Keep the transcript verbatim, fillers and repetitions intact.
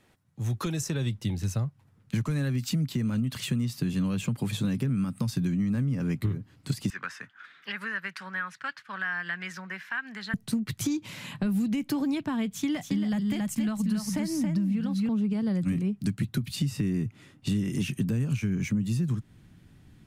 Vous connaissez la victime, c'est ça ? Je connais la victime qui est ma nutritionniste. J'ai une relation professionnelle avec elle, mais maintenant c'est devenu une amie avec mmh. euh, tout ce qui s'est passé. Et vous avez tourné un spot pour la, la Maison des Femmes, déjà tout petit. Vous détourniez, paraît-il, la tête, la tête lors de scènes scène de violence de... conjugale à la télé. Oui. Depuis tout petit, c'est. J'ai... D'ailleurs, je, je me disais